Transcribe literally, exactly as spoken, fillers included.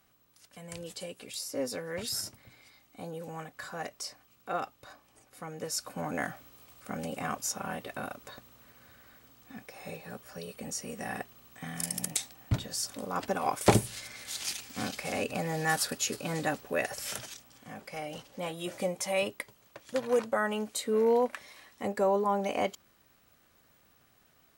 And then you take your scissors and you want to cut up from this corner, from the outside up. Okay, hopefully you can see that. And just lop it off. Okay, and then that's what you end up with. Okay, now you can take the wood burning tool and go along the edge